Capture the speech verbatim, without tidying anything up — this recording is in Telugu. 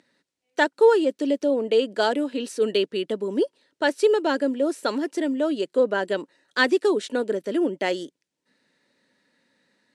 తక్కువ ఎత్తులతో ఉండే గారో హిల్స్ ఉండే పీఠభూమి, పశ్చిమ భాగంలో సంవత్సరంలో ఎక్కువ భాగం అధిక ఉష్ణోగ్రతలు ఉంటాయి.